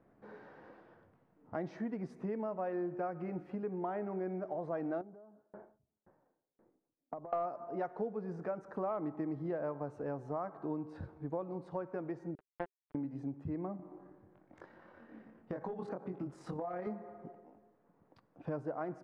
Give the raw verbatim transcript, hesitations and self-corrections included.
Ein schwieriges Thema, weil da gehen viele Meinungen auseinander. Aber Jakobus ist ganz klar mit dem hier, was er sagt, und wir wollen uns heute ein bisschen mit diesem Thema. Jakobus Kapitel zwei, Verse eins